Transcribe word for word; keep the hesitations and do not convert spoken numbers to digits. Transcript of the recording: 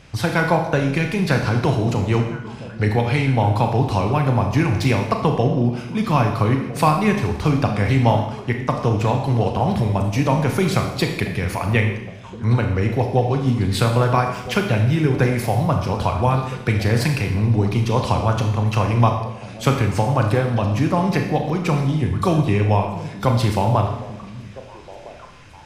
世界各地嘅經濟體都好重要。美國希望確保台灣嘅民主同自由得到保護，呢個係佢發呢一條推特嘅希望，亦得到咗共和黨同民主黨嘅非常積極嘅反應。五名美國國會議員上個禮拜出人意料地訪問咗台灣，並且星期五會見咗台灣總統蔡英文。率團訪問嘅民主黨籍國會眾議員高野話：今次訪問